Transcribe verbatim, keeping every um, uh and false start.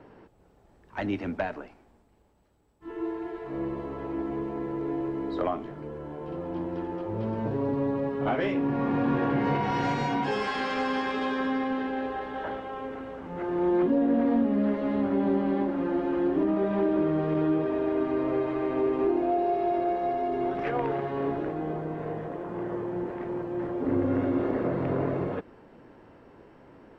I need him badly. So long, Jim. Harvey?